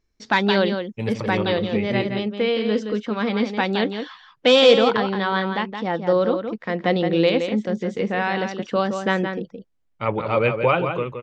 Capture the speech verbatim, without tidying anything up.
Español, En español, español. ok. Generalmente lo escucho más en español, pero hay una banda que adoro que canta en inglés, entonces esa la escucho bastante. Ah, bu- a ver, ¿cuál? ¿Cuál?